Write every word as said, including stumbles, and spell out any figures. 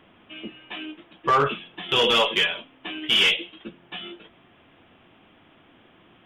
First Philadelphia, P A.